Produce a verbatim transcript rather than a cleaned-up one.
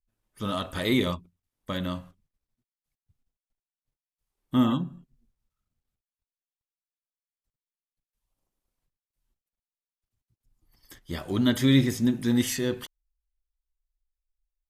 So eine Art Paella, beinahe. Mhm. Ja, und natürlich, es nimmt nicht äh,